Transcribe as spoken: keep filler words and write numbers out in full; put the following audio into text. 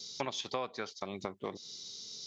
منشطات يا اسطى اللي انت بتقول.